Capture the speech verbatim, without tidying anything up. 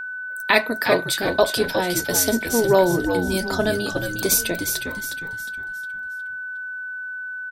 Agriculture, Agriculture occupies, occupies a central, a central role in the economy of the district. district.